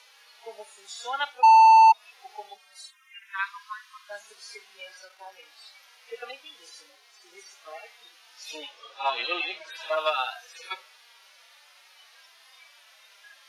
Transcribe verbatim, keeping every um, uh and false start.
como funciona a produção ou como funciona com a importância dos segmentos atualmente. Porque também tem isso, né? Você história aqui. Sim. Ah, eu lembro que você estava...